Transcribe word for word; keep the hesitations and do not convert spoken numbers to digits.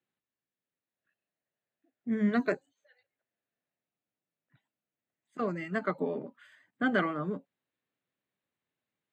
うん、なんか、そうね、なんかこう、なんだろうな、も